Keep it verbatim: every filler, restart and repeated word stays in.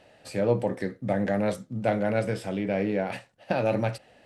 demasiado porque dan ganas, dan ganas de salir ahí a, a dar